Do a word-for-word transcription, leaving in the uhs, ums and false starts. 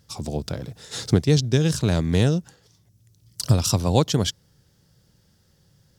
החברות האלה. זאת אומרת, יש דרך לאמר על החברות שמש...